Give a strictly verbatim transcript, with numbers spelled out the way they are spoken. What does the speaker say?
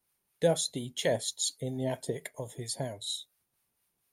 Dusty chests in the attic of his house.